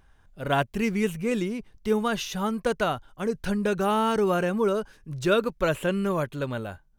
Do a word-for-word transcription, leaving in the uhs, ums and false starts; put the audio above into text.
रात्री वीज गेली तेव्हा शांतता आणि थंडगार वाऱ्यामुळं जग प्रसन्न वाटलं मला.